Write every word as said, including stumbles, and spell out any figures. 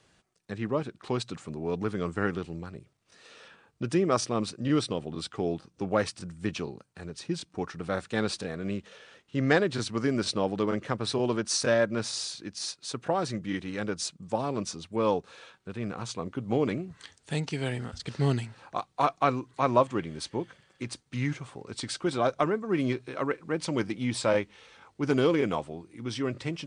And he wrote it cloistered from the world, living on very little money. Nadim Aslam's newest novel is called The Wasted Vigil, and it's his portrait of Afghanistan. And he, he manages within this novel to encompass all of its sadness, its surprising beauty, and its violence as well. Nadim Aslam, good morning. Thank you very much. Good morning. I, I, I loved reading this book. It's beautiful. It's exquisite. I, I remember reading, I read somewhere that you say, with an earlier novel, it was your intention